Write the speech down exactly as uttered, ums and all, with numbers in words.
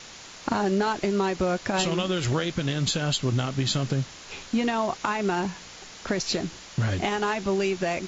Uh, not in my book. So I'm, in others, rape and incest would not be something? You know, I'm a Christian. Right. And I believe that